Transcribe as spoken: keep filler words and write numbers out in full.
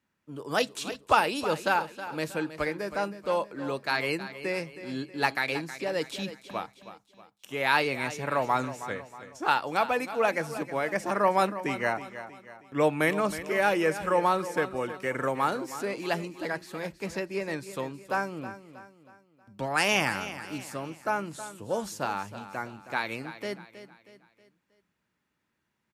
No, no hay chispa ahí, o sea, me sorprende tanto lo carente, la carencia de chispa que hay en ese romance. O sea, una película que se supone que sea romántica, lo menos que hay es romance, porque el romance y las interacciones que se tienen son tan bland y son tan sosas y tan carentes